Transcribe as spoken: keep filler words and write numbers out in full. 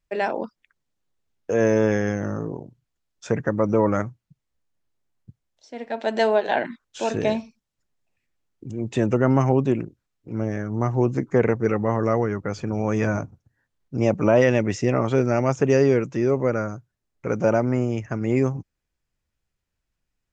El agua. Eh, Ser capaz de volar. Ser capaz de volar. ¿Por Sí. qué? Siento que es más útil. Me, es más útil que respirar bajo el agua. Yo casi no voy a ni a playa ni a piscina. No sé, nada más sería divertido para retar a mis amigos